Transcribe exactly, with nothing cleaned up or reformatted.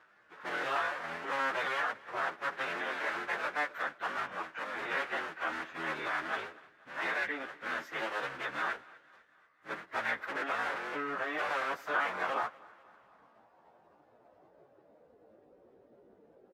விவசாயங்கள்